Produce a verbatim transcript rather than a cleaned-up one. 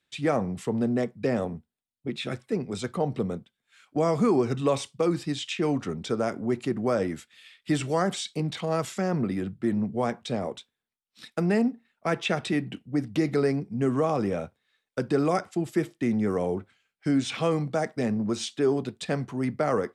young from the neck down, which I think was a compliment. Wahoo had lost both his children to that wicked wave. His wife's entire family had been wiped out. And then I chatted with giggling Nuralia, a delightful fifteen-year-old whose home back then was still the temporary barrack